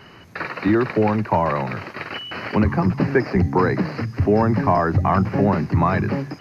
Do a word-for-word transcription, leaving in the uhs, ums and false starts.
Dear foreign car owner, when it comes to fixing brakes, foreign cars aren't foreign to Midas.